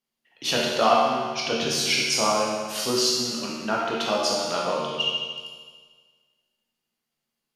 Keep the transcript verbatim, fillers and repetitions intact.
Ich hatte Daten, statistische Zahlen, Fristen und nackte Tatsachen erwartet.